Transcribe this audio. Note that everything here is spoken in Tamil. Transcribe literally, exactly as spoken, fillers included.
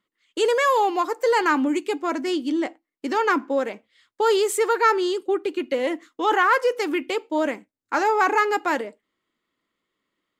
இனிமே உன் முகத்துல நான் முழிக்க போறதே இல்ல. இதோ நான் போறேன். போய் சிவகாமியும் கூட்டிக்கிட்டு உன் ராஜ்யத்தை விட்டே போறேன். அதோ வர்றாங்க பாரு.